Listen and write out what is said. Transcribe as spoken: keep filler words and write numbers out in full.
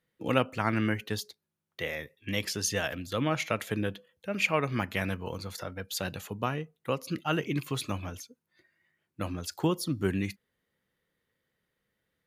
oder planen möchtest, der nächstes Jahr im Sommer stattfindet, dann schau doch mal gerne bei uns auf der Webseite vorbei. Dort sind alle Infos nochmals, nochmals kurz und bündig